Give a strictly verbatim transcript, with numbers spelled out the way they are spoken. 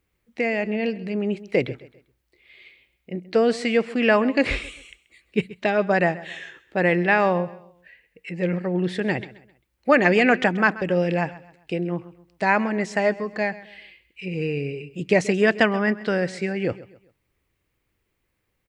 a nivel de ministerio. Entonces yo fui la única que, que estaba para, para el lado de los revolucionarios. Bueno, habían otras más, pero de las que no estábamos en esa época eh, y que ha seguido hasta el momento he sido yo.